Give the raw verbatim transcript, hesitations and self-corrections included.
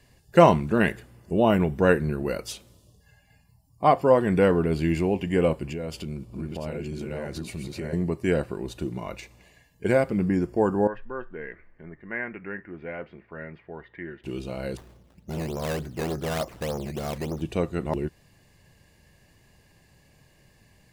Come, drink. The wine will brighten your wits. Hop Frog endeavored, as usual, to get up a jest and reply to these advances from the king, but the effort was too much. It happened to be the poor dwarf's birthday, and the command to drink to his absent friends forced tears to his eyes. And a large bill of drop fell on the goblet as he took it.